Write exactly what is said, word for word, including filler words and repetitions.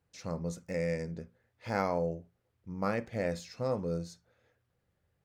traumas and how my past traumas